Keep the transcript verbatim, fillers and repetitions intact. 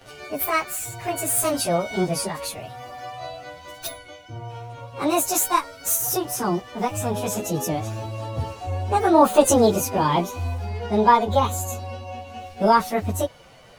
It's that quintessential English luxury. And there's just that soupçon of eccentricity to it, never more fittingly described than by the guest, who after a particular